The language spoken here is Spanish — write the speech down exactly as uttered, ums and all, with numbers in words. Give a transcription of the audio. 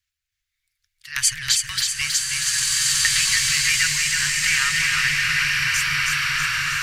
Tras los postres, apenas beber abundante agua.